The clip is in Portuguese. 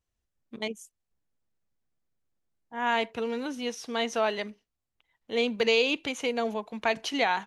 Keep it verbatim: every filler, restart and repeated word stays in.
Mas, ai, pelo menos isso. Mas olha, lembrei, pensei, não, vou compartilhar.